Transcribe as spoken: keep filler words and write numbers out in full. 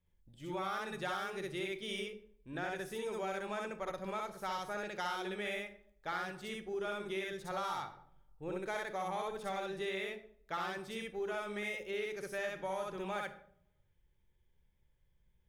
जुआनजांग जेकि नरसिंह वर्मन प्रथमक शासन काल में कांचीपुरम गेल छलाह। हुनकर कहब छल जे कांचीपुरम में एक सौ बौद्ध मठ